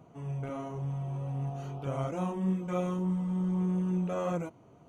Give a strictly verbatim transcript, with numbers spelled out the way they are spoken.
dum, da dum dum, da dum.